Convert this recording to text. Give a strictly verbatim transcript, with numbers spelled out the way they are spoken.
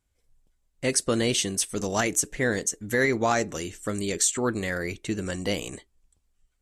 Explanations for the light's appearance vary widely from the extraordinary to the mundane.